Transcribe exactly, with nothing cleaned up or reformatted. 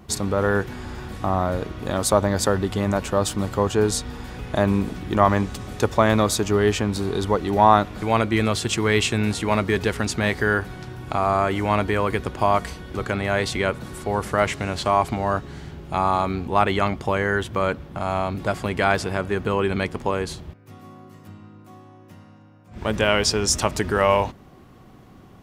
I'm better, uh, you know, so I think I started to gain that trust from the coaches. And, you know, I mean, to play in those situations is, is what you want. You want to be in those situations, you want to be a difference maker, uh, you want to be able to get the puck, look on the ice, you got four freshmen, a sophomore, um, a lot of young players, but um, definitely guys that have the ability to make the plays. My dad always says it's tough to grow.